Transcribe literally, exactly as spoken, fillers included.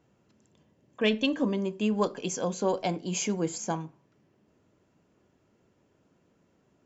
Creating community work is also an issue with some.